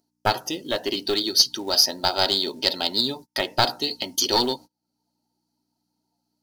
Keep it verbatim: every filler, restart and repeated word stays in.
Parte la teritorio situas en Bavario, Germanio, kaj parte en Tirolo,